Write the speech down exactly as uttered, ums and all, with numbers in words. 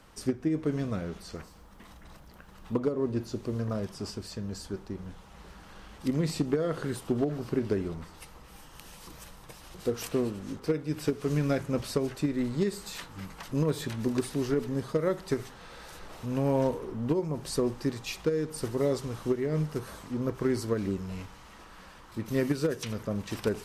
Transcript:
Святые поминаются. Богородица поминается со всеми святыми. И мы себя Христу Богу предаем. Так что традиция поминать на псалтире есть, носит богослужебный характер, но дома псалтирь читается в разных вариантах и на произволении. Ведь не обязательно там читать